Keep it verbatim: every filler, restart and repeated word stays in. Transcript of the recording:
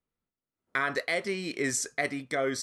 And Eddie is Eddie goes